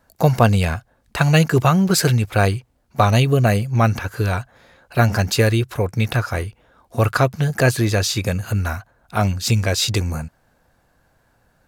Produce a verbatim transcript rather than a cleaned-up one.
कम्पानिया थांनाय गोबां बोसोरनिफ्राय बानायबोनाय मानथाखोआ रांखान्थियारि फ्रडनि थाखाय हरखाबनो गाज्रि जासिगोन होन्ना आं जिंगा सिदोंमोन।